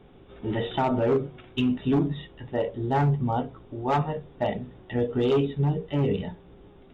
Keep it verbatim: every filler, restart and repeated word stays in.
The suburb includes the landmark Wammer Fen recreational area.